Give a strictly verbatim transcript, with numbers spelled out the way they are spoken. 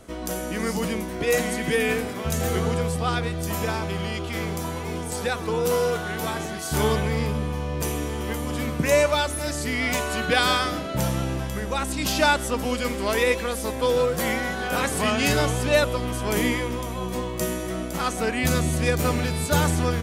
И мы будем петь Тебе, мы будем славить Тебя, великий, святой, превознесенный. Мы будем превозносить Тебя, мы восхищаться будем Твоей красотой. Осени нас светом Своим, озари нас светом лица Своего.